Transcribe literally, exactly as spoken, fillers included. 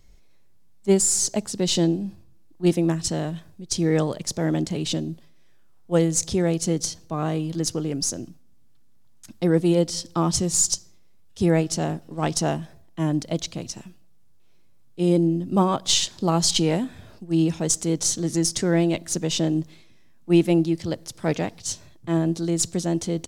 This exhibition, Weaving Matter, Material Experimentation, was curated by Liz Williamson, a revered artist, curator, writer, and educator. In March last year, we hosted Liz's touring exhibition, Weaving Eucalypt Project, and Liz presented